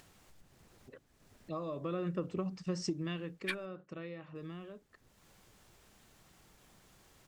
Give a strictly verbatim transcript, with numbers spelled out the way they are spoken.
اه، بلد انت بتروح تفسي دماغك كده، تريح دماغك.